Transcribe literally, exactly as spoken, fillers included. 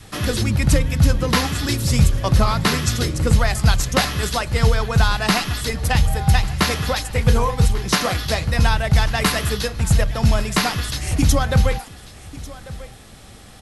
Cause we can take it to the loose leaf sheets or concrete streets. Cause rats not strapped, it's like they're wear without a hat. Syntax, attacks, hit cracks, David Horowitz with the strike back. Then I got nice, accidentally stepped on money's nice. He tried to break